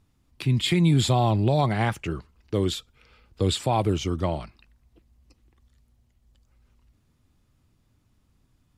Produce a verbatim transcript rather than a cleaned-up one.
continues on long after those, those fathers are gone.